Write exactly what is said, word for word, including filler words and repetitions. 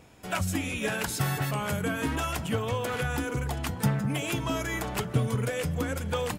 Hacías para no llorar ni morir por tu recuerdo.